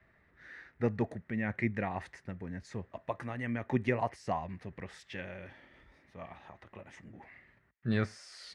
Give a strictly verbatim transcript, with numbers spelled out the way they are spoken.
dát dokupy nějaký draft nebo něco a pak na něm jako dělat sám, to prostě, to já, já takhle nefunguji. Mně